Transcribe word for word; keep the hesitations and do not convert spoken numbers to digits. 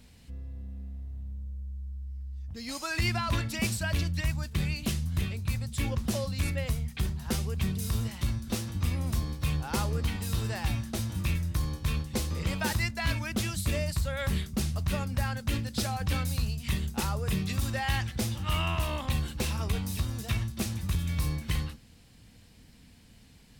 Do you believe I would take such a thing with me and give it to a policeman? I wouldn't do that. Mm, I wouldn't do that. And if I did that, would you say, sir, or come down and put the charge on me? I wouldn't do that. Oh, I wouldn't do that.